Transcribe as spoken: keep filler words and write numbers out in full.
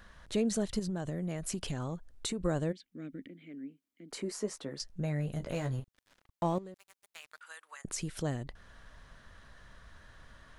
James left his mother, Nancy Kell, two brothers, Robert and Henry, and two sisters, Mary and Annie, all living in the neighborhood whence he fled.